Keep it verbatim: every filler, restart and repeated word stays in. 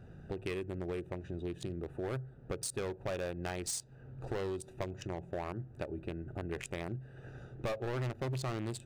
complicated than the wave functions we've seen before, but still quite a nice closed functional form that we can understand. But what we're going to focus on in this